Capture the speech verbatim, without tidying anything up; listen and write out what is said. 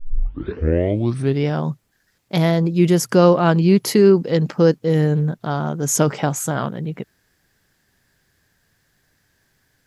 video. And you just go on YouTube and put in uh, the SoCal Sound, and you can